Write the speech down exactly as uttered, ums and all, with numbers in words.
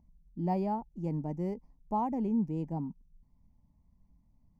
லயா என்பது பாடலின் வேகம்.